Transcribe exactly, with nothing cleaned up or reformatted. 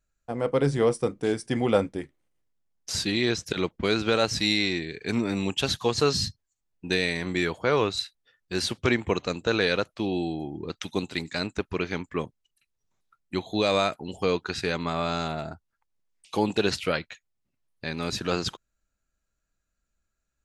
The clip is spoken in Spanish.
Ah, me ha parecido bastante estimulante. Sí, este, lo puedes ver así en, en muchas cosas de en videojuegos. Es súper importante leer a tu, a tu contrincante. Por ejemplo, yo jugaba un juego que se llamaba Counter-Strike. Eh, no sé si lo has escuchado.